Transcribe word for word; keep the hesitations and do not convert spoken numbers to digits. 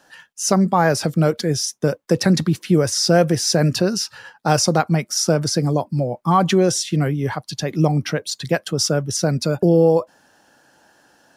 Some buyers have noticed that there tend to be fewer service centers, uh, so that makes servicing a lot more arduous. You know, you have to take long trips to get to a service center, or